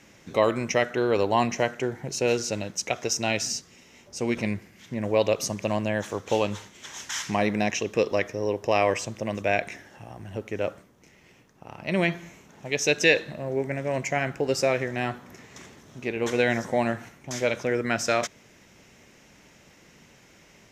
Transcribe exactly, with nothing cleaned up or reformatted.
garden tractor or the lawn tractor, it says, and it's got this nice, so we can, you know, weld up something on there for pulling. Might even actually put like a little plow or something on the back um, and hook it up. Uh, anyway, I guess that's it. Uh, we're gonna go and try and pull this out of here now. Get it over there in our corner. Kind of got to clear the mess out.